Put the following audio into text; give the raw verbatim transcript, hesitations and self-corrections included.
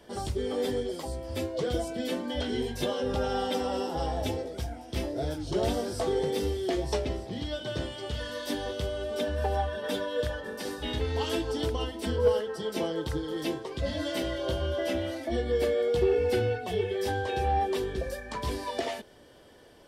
Just give me equal life and justice. Mighty, mighty, mighty, mighty.